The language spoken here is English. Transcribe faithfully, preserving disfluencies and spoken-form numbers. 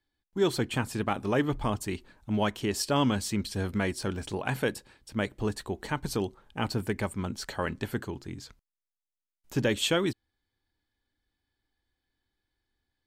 We also chatted about the Labour Party and why Keir Starmer seems to have made so little effort to make political capital out of the government's current difficulties. Today's show is